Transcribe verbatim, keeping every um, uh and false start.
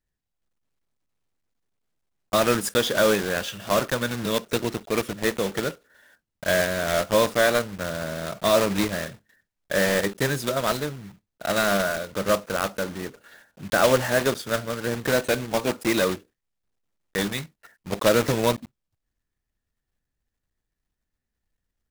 حوار السكواش قوي ده، عشان حوار كمان ان هو بتخبط الكرة في الحيطة وكده. آه فهو فعلا آه اقرب ليها يعني. آه التنس بقى يا معلم، انا جربت لعبت قبل كده. انت اول حاجة بسم الله الرحمن الرحيم كده هتلاقي المضرب تقيل قوي، فاهمني؟ مقارنة بمضرب.